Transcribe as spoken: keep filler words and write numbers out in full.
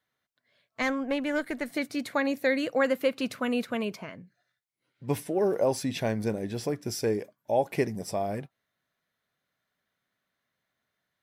And maybe look at the fifty twenty thirty or the fifty twenty twenty ten. Before Elsie chimes in, I'd just like to say, all kidding aside,